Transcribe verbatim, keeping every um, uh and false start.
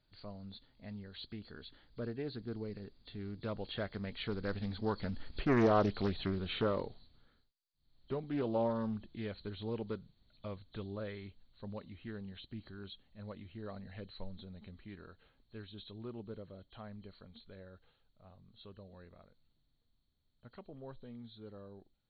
phones and your speakers. But it is a good way to, to double check and make sure that everything's working periodically through the show. Don't be alarmed if there's a little bit of delay from what you hear in your speakers and what you hear on your headphones in the computer. There's just a little bit of a time difference there, um, so don't worry about it. A couple more things that are